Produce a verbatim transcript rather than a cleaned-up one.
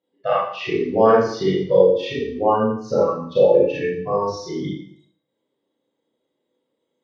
搭荃灣綫到荃灣站再轉巴士